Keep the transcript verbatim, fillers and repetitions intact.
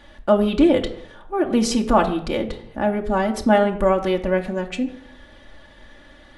"Oh, he did, or at least he thought he did," I replied, smiling broadly at the recollection.